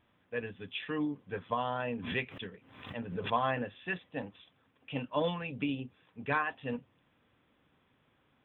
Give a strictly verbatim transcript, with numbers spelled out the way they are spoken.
that is the true divine victory. And the divine assistance can only be gotten